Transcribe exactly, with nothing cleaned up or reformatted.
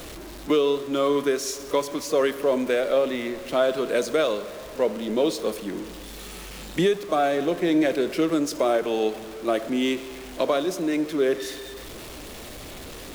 will know this gospel story from their early childhood as well, probably most of you. Be it by looking at a children's Bible like me, or by listening to it